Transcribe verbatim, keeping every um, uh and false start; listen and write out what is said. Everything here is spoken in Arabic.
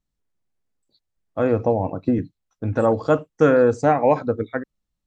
ايوه طبعا اكيد. انت لو خدت ساعه واحده في الحاجه